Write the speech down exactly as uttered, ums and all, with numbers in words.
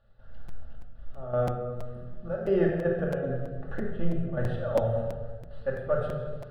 Uh, let me admit that I'm preaching myself as much as